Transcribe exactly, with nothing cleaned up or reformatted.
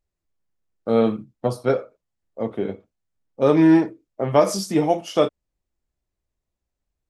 Äh, was wäre. Okay. Ähm, was ist die Hauptstadt?